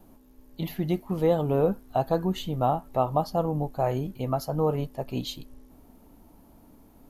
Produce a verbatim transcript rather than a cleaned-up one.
Il fut découvert le à Kagoshima par Masaru Mukai et Masanori Takeishi.